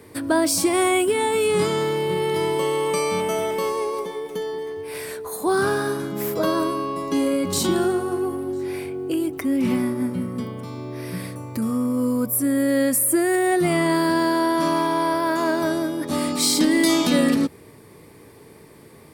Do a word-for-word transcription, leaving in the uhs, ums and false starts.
把闲言语话放，也就一个人独自思量。